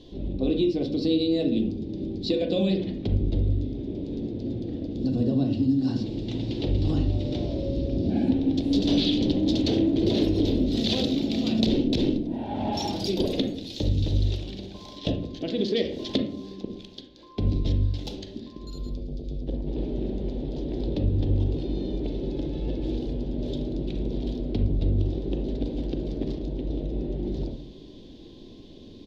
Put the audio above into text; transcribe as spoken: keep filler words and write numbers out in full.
Повредится распространение энергии. Все готовы? Давай, давай, жми на газ. Давай. Пошли быстрее.